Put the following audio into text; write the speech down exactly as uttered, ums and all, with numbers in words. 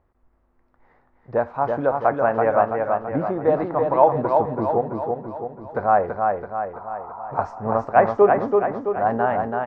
Der Fahrschüler fragt seinen Lehrer, wie viel werde ich noch brauchen bis zur Prüfung? Drei. Was, nur noch drei Stunden? Nein, nein, nein.